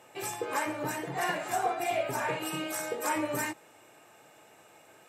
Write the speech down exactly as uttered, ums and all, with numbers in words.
हनुमंत शोभे पायी हनुमंत